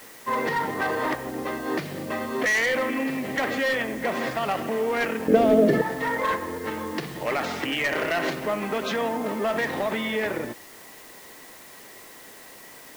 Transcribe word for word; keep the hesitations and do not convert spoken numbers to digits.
Pero nunca llegas a la puerta o la cierras cuando yo la dejo abierta.